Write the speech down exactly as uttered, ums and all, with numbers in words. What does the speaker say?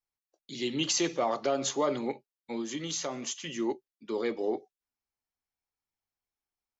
Il est mixé par Dan Swano aux Unisound Studios d'Örebro.